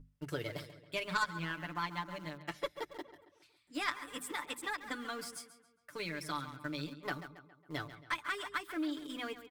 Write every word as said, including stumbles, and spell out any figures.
included. Getting hot in here, I better wind down the window. Yeah, it's not it's not the most clear song for me. No, no. I, I, I for me, you know, it,